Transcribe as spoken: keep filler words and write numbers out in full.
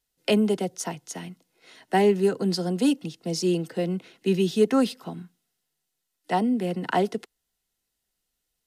Ende der Zeit sein, weil wir unseren Weg nicht mehr sehen können, wie wir hier durchkommen. Dann werden alte